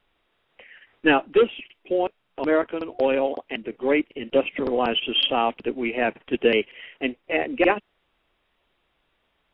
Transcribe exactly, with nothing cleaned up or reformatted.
Now, this point, American oil and the great industrialized society that we have today, and, and gas